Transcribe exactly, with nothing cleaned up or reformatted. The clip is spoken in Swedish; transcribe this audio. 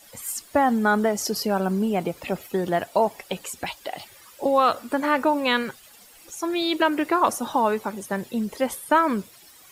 spännande sociala medieprofiler och experter. Och den här gången, som vi ibland brukar ha, så har vi faktiskt en intressant